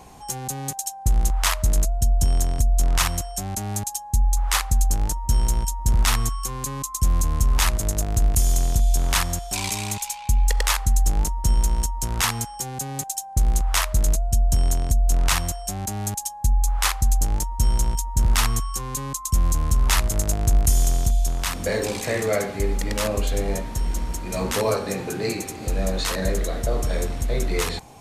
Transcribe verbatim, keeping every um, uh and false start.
Back when K-Rock did it, you know what I'm saying? You know, boys didn't believe it, you know what I'm saying? They was like, okay, they did it.